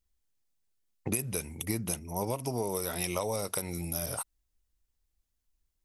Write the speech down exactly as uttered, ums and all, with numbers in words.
جدا جدا. هو برضه يعني اللي هو كان